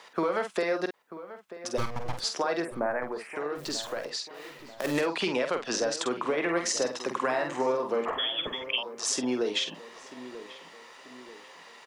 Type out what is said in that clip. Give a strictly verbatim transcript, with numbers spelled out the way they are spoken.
Whoever failed it, whoever failed them in the slightest manner was sure of disgrace, and no king ever possessed to a greater extent the grand royal virtue of dissimulation.